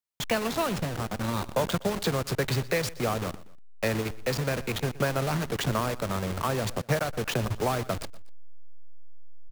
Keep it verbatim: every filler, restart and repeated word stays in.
kello soi seuraavana. Onko sä funtsinut, että sä tekisit testiajon? Eli esimerkiksi nyt meidän lähetyksen aikana niin ajastat herätyksen, laitat